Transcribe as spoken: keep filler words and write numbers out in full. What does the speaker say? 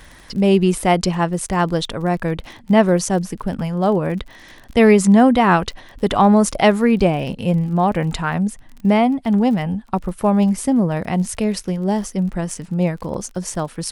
may be said to have established a record never subsequently lowered, there is no doubt that almost every day in modern times, men and women are performing similar and scarcely less impressive miracles of self-restraint.